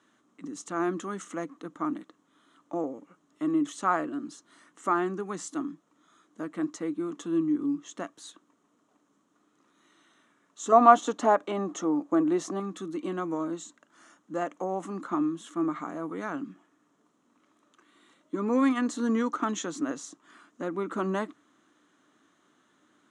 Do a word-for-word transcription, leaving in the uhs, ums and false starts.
It is time to reflect upon it all, and in silence find the wisdom that can take you to the new steps. So much to tap into when listening to the inner voice that often comes from a higher realm. You're moving into the new consciousness that will connect